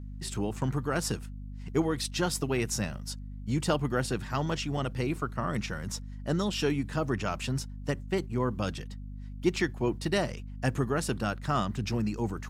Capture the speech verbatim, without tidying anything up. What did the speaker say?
tool from Progressive. It works just the way it sounds. You tell Progressive how much you want to pay for car insurance, and they'll show you coverage options that fit your budget. Get your quote today at progressive dot com to join the over